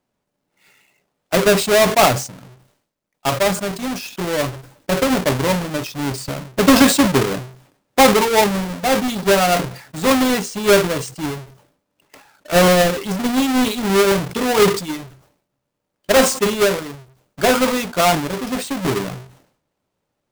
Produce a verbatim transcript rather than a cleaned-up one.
Это все опасно. Опасно тем, что потом и погромы начнутся. Это уже все было. Погромы, Бабий Яр, зоны оседлости, э, изменение имен, тройки, расстрелы, газовые камеры. Это уже все было.